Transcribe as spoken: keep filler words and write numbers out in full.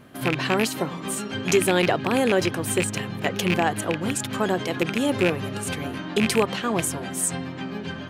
From Paris, France, designed a biological system that converts a waste product of the beer brewing industry into a power source.